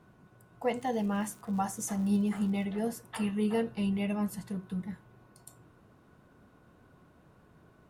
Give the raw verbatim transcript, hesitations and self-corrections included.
Cuenta además con vasos sanguíneos y nervios que irrigan e inervan su estructura.